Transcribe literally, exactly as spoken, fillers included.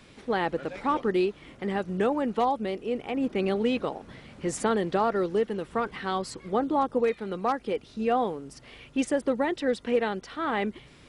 lab at the property and have no involvement in anything illegal. His son and daughter live in the front house one block away from the market he owns. He says the renters paid on time